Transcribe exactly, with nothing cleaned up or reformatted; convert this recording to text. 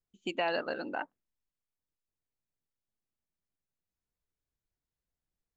İkisiydi aralarında.